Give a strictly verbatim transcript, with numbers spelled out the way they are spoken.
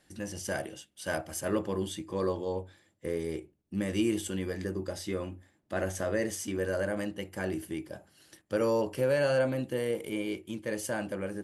necesarios. O sea, pasarlo por un psicólogo, eh, medir su nivel de educación para saber si verdaderamente califica. Pero qué verdaderamente eh, interesante hablar de